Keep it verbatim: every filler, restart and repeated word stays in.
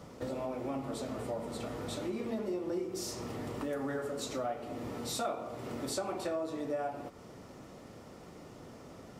and only one percent were forefoot strikers. So even in the elites, they're rear foot striking. So if someone tells you that